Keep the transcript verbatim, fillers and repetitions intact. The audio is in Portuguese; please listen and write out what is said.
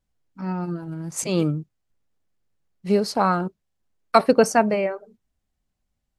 Ah, sim. Viu só? Só ficou sabendo.